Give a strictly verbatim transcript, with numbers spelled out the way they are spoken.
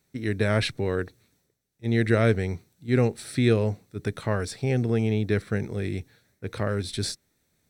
at your dashboard and you're driving, you don't feel that the car is handling any differently. The car is just